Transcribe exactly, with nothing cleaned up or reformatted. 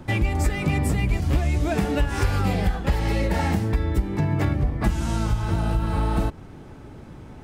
Sing it, sing it, sing it, baby, now.